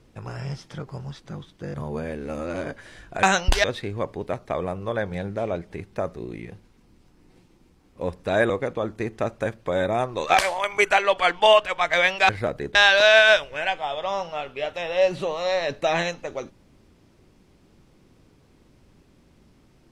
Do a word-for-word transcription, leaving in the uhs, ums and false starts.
Maestro, ¿cómo está usted? No verlo. Ese hijo de puta está hablándole mierda al artista tuyo. O está lo que tu artista está esperando. Dale, vamos a invitarlo para el bote para que venga el ratito. Mira, cabrón, olvídate de eso, eh. Esta gente... Cual...